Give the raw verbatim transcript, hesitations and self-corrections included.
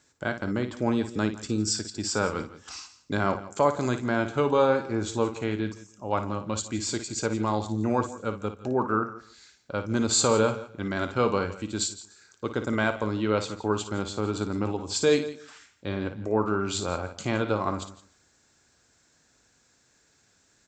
back on May twentieth, nineteen sixty-seven. Now, Falcon Lake, Manitoba is located, oh, I don't know, it must be sixty, seventy miles north of the border of Minnesota and Manitoba. If you just look at the map on the U S, of course, Minnesota is in the middle of the state, and it borders uh, Canada on its